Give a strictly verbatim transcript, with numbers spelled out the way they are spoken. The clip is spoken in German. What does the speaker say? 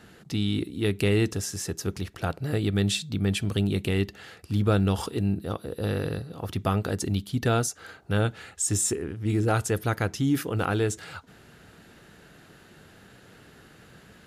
die ihr Geld, das ist jetzt wirklich platt, ne? Ihr Mensch, die Menschen bringen ihr Geld lieber noch in äh, auf die Bank als in die Kitas, ne? Es ist, wie gesagt, sehr plakativ und alles.